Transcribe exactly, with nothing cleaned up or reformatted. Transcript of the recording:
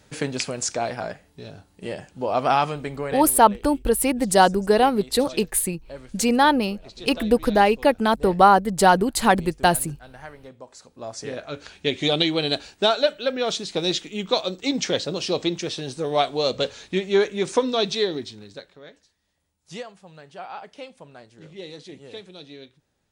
just went sky high. Yeah. Yeah. Well, I haven't been going. ਉਹ ਸਭ ਤੋਂ ਪ੍ਰਸਿੱਧ ਜਾਦੂਗਰਾਂ ਵਿੱਚੋਂ ਇੱਕ ਸੀ ਜਿਨ੍ਹਾਂ ਨੇ ਇੱਕ ਦੁਖਦਾਈ ਘਟਨਾ ਤੋਂ ਬਾਅਦ ਜਾਦੂ ਛੱਡ ਦਿੱਤਾ ਸੀ। Yeah, yeah. I know you went in there. Now, let, let me ask you this, Kevin. You've got an interest. I'm not sure if interesting is the right word, but you, you're, you're from Nigeria originally. Is that correct? Yeah, I'm from Nigeria. I came from Nigeria. Yeah, yes, you yeah. came from Nigeria.